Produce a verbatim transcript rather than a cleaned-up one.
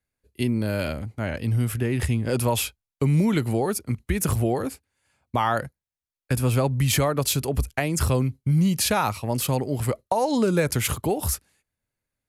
in, uh, nou ja, in hun verdediging. Het was een moeilijk woord, een pittig woord. Maar het was wel bizar dat ze het op het eind gewoon niet zagen. Want ze hadden ongeveer alle letters gekocht.